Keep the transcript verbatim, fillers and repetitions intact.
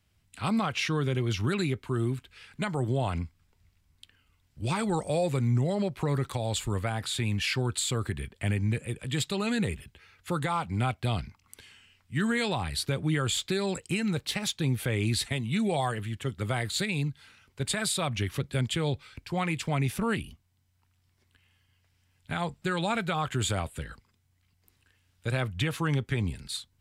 I'm not sure that it was really approved. Number one, why were all the normal protocols for a vaccine short-circuited and it, it just eliminated, forgotten, not done? You realize that we are still in the testing phase, and you are, if you took the vaccine, the test subject for, until twenty twenty-three. Now, there are a lot of doctors out there that have differing opinions